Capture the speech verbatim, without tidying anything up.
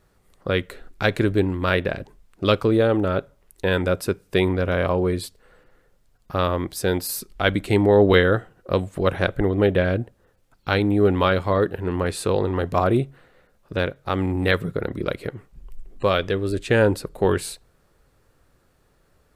Like, I could have been my dad. Luckily, I'm not. And that's a thing that I always, um, since I became more aware of what happened with my dad, I knew in my heart and in my soul and my body that I'm never going to be like him. But there was a chance, of course,